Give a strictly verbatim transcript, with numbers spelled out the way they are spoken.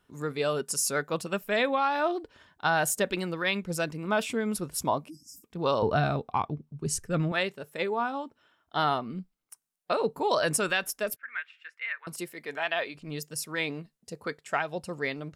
reveal it's a circle to the Feywild. Uh, stepping in the ring, presenting the mushrooms with a small gift will uh, whisk them away to the Feywild. Um, oh, cool. And so that's that's pretty much just it. Once you figure that out, you can use this ring to quick travel to random